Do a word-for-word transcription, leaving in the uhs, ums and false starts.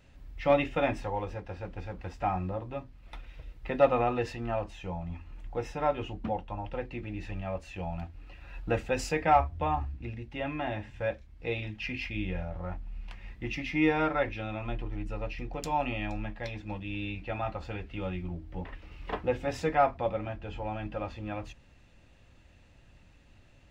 C'è una differenza con le sette sette sette standard, che è data dalle segnalazioni. Queste radio supportano tre tipi di segnalazione: l'F S K, il D T M F e il C C I R. Il C C I R è generalmente utilizzato a cinque toni e è un meccanismo di chiamata selettiva di gruppo. L'F S K permette solamente la segnalazione